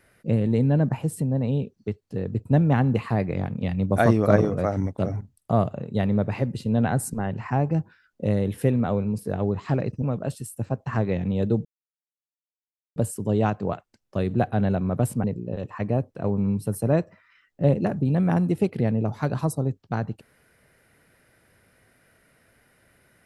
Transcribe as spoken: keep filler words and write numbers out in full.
آه، لان انا بحس ان انا ايه بت بتنمي عندي حاجه، يعني يعني ايوه ايوه بفكر. فاهمك طب فاهم. اه يعني ما بحبش ان انا اسمع الحاجه، آه، الفيلم او المس... او الحلقه نوم، ما بقاش استفدت حاجه يعني، يا دوب بس ضيعت وقت. طيب لا، انا لما بسمع ال- الحاجات او المسلسلات، آه، لا بينمي عندي فكر، يعني لو حاجه حصلت بعد